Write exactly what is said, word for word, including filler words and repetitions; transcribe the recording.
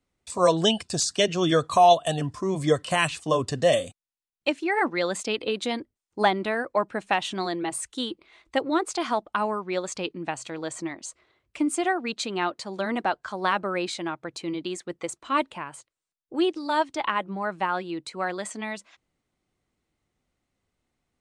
for a link to schedule your call and improve your cash flow today. If you're a real estate agent, lender, or professional in Mesquite that wants to help our real estate investor listeners, consider reaching out to learn about collaboration opportunities with this podcast. We'd love to add more value to our listeners